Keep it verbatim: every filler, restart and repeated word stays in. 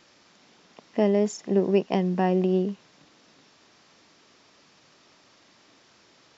Felice Ludwig and Bailee